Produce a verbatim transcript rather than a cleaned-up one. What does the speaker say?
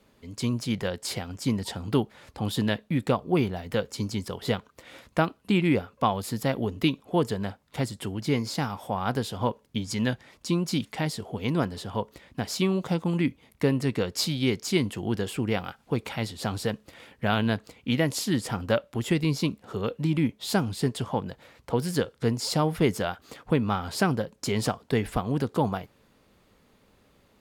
经济的强劲的程度，同时呢预告未来的经济走向。当利率啊保持在稳定或者呢开始逐渐下滑的时候，以及呢经济开始回暖的时候，那新屋开工率跟这个企业建筑物的数量啊会开始上升。然而呢，一旦市场的不确定性和利率上升之后呢，投资者跟消费者啊会马上的减少对房屋的购买。